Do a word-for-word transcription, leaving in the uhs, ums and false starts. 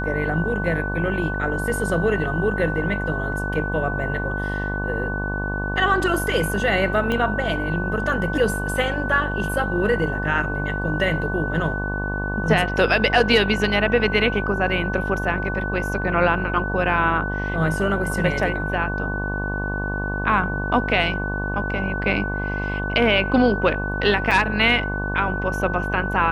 e l'hamburger, quello lì, ha lo stesso sapore di un hamburger del McDonald's, che poi va bene, poi, eh, e la mangio lo stesso, cioè va- mi va bene. L'importante è che io s- senta il sapore della carne, mi accontento, come no? Non so. Certo, vabbè, oddio, bisognerebbe vedere che cosa ha dentro, forse è anche per questo che non l'hanno ancora No, è solo una questione etica. commercializzato. Ah, ok, ok, ok. Eh, comunque, la carne ha un posto abbastanza